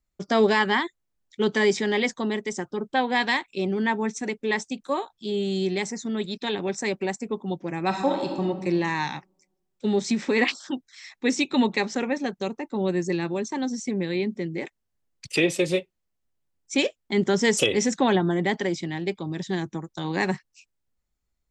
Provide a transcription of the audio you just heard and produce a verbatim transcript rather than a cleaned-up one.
torta ahogada, lo tradicional es comerte esa torta ahogada en una bolsa de plástico y le haces un hoyito a la bolsa de plástico como por abajo y como que la, como si fuera, pues sí, como que absorbes la torta como desde la bolsa, no sé si me voy a entender. Sí, sí, sí. ¿Sí? Entonces, Sí. esa es como la manera tradicional de comerse una torta ahogada.